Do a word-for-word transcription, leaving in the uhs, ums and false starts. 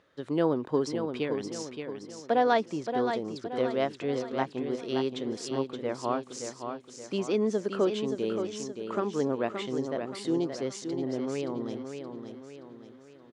of no imposing no appearance. No appearance. But I like these but buildings like with their like rafters blackened with age and the smoke of their hearths. These inns of the coaching days, crumbling erections that will soon exist in the memory only.